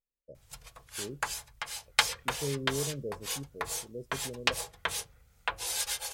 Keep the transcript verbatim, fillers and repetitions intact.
¿sí? Y se dividen en dos equipos. Los que tienen la...